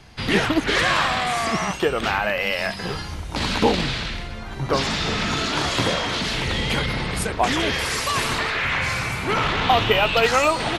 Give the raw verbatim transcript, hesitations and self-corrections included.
Get him out of here. Boom. Don't. Okay, I thought you were gonna.